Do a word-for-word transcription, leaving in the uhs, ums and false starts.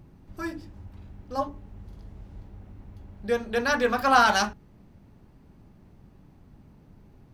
เฮ้ยเราเดือนเดือนหน้าเดือนมกรานะ